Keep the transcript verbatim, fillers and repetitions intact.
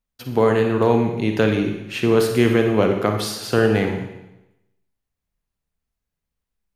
Born in Rome, Italy, she was given Welcome's surname.